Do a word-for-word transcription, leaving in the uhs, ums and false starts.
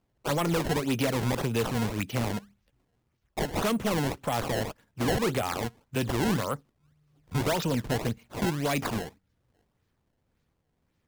I want to make sure that we get as much of this in as we can. At some point in this process, the other guy, the dreamer, who's also in prison, he writes me.